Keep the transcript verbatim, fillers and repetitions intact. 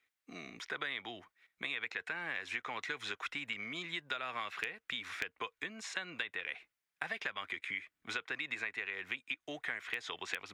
Hmm, c'était bien beau. Mais avec le temps, ce vieux compte-là vous a coûté des milliers de dollars en frais, puis vous ne faites pas une scène d'intérêt. Avec la banque Q, vous obtenez des intérêts élevés et aucun frais sur vos services